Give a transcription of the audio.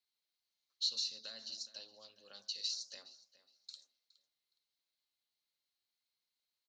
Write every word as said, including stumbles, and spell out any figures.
Sociedade de Taiwan durante esse tempo.